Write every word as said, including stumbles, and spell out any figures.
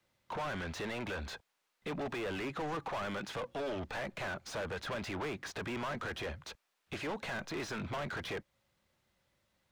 Requirement in England. It will be a legal requirement for all pet cats over twenty weeks to be microchipped. If your cat isn't microchipped,